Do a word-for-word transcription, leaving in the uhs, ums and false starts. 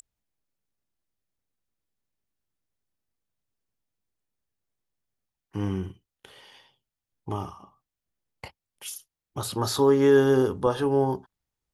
うん。まあ、まあ、そまあ、そういう場所も